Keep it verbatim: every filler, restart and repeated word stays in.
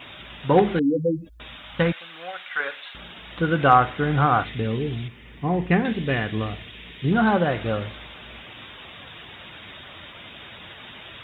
Both of you will be taking more trips to the doctor and hospital and all kinds of bad luck. You know how that goes.